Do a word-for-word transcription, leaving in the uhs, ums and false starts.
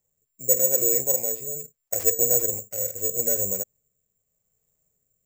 Buena salud de información. Hace una, serma- hace una semana